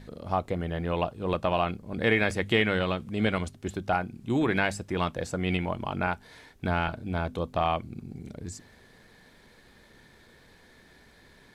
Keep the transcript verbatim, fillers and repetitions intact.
hakeminen, jolla, jolla tavallaan on erinäisiä keinoja, joilla nimenomaan pystytään juuri näissä tilanteissa minimoimaan nämä, nämä, nämä tuota,